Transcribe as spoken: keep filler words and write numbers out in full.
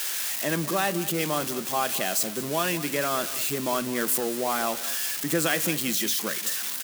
And I'm glad he came onto the podcast. I've been wanting to get on him on here for a while because I think he's just great.